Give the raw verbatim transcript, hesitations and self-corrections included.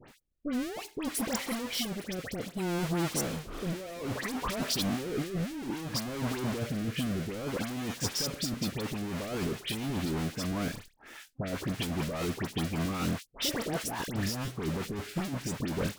What's the definition of a growth spurt here usually? Well, good question. There really is no good definition of a growth. I mean, it's a substance you take in your body that changes you in some way. Uh, could change your body, could change your mind. Sugar does that. Exactly, but there are foods that do that.